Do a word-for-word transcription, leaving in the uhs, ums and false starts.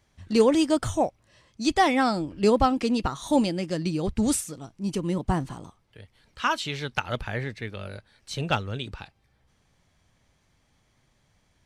留了一个扣，一旦让刘邦给你把后面那个理由堵死了，你就没有办法了。对，他其实打的牌是这个情感伦理牌。